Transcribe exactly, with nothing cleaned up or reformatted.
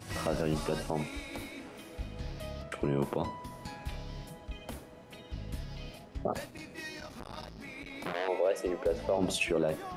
à travers une plateforme. Je connais pas. Ah. En vrai, c'est une plateforme sur la